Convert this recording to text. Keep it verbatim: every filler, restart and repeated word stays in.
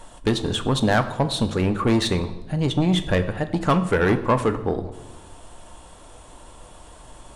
Business was now constantly increasing, and his newspaper had become very profitable.